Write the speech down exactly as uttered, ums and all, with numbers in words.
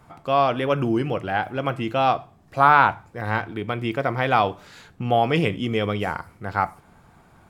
ก็เรียกว่าดูไม่หมดแล้วแล้วบางทีก็พลาดนะฮะหรือบางทีก็ทำให้เรามองไม่เห็นอีเมลบางอย่างนะครับ